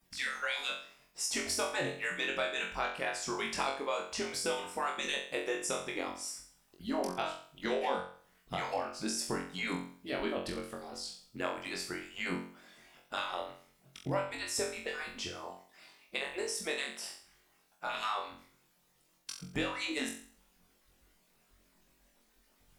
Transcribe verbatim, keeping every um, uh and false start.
It's Tombstone Minute, your minute-by-minute podcast where we talk about Tombstone for a minute and then something else. Yours. Uh, your. Uh, yours. This is for you. Yeah, we don't do it for us. No, we do this for you. Um, we're on minute seventy-nine, Joe. And in this minute, um, Billy is...